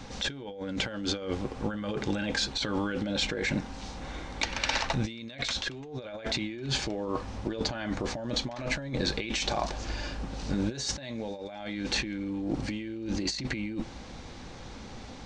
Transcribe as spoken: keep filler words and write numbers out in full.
tool in terms of remote Linux server administration. The next tool that I like to use for real-time performance monitoring is H top. This thing will allow you to view the C P U